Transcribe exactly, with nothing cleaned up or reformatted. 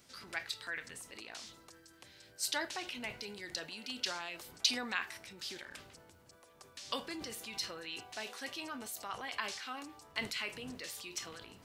correct part of this video. Start by connecting your W D drive to your Mac computer. Open Disk Utility by clicking on the spotlight icon and typing Disk Utility.